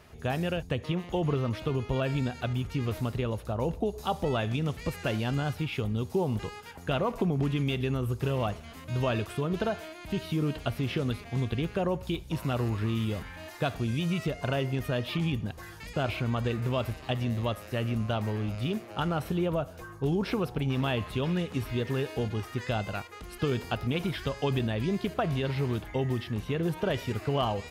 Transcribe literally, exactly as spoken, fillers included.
камеры таким образом, чтобы половина объектива смотрела в коробку, а половина в постоянно освещенную комнату. Коробку мы будем медленно закрывать. Два люксометра фиксируют освещенность внутри коробки и снаружи ее. Как вы видите, разница очевидна. Старшая модель двадцать один двадцать один дабл ю ди, она слева, лучше воспринимает темные и светлые области кадра. Стоит отметить, что обе новинки поддерживают облачный сервис Tracir Cloud.